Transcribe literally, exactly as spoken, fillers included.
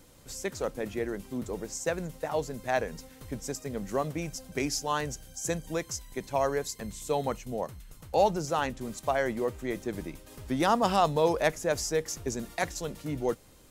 The six arpeggiator includes over seven thousand patterns, consisting of drum beats, bass lines, synth licks, guitar riffs, and so much more, all designed to inspire your creativity. The Yamaha Mo X F six is an excellent keyboard